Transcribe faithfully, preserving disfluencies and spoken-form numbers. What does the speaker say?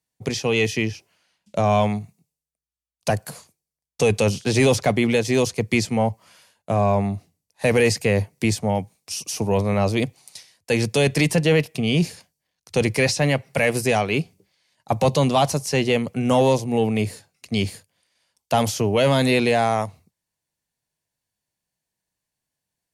prišiel Ježiš, um, tak to je to židovská Biblia, židovské písmo, um, hebrejské písmo, sú rôzne názvy. Takže to je tridsaťdeväť kníh, ktoré kresťania prevziali a potom dvadsaťsedem novozmluvných kníh. Tam sú evanjelia,